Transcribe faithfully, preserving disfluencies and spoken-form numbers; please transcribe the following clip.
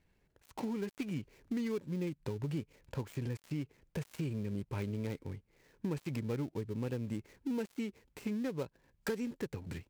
School ꯑꯁꯤꯒꯤ ꯃꯤꯑꯣꯠ-ꯃꯤꯅꯩ ꯇꯧꯕꯒꯤ ꯊꯧꯁꯤꯜ ꯑꯁꯤ ꯇꯁꯦꯡꯅ ꯃꯤꯄꯥꯏꯅꯤꯡꯉꯥꯏ ꯑꯣꯏ꯫ ꯃꯁꯤꯒꯤ ꯃꯔꯨꯑꯣꯏꯕ ꯃꯔꯝꯗꯤ ꯃꯁꯤ ꯊꯤꯡꯅꯕ ꯀꯔꯤꯝꯇ ꯇꯧꯗ꯭ꯔꯤ꯫